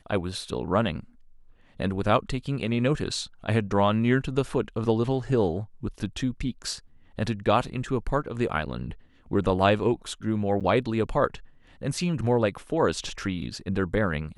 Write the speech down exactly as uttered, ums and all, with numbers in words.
I was still running, and without taking any notice, I had drawn near to the foot of the little hill with the two peaks, and had got into a part of the island where the live oaks grew more widely apart, and seemed more like forest trees in their bearing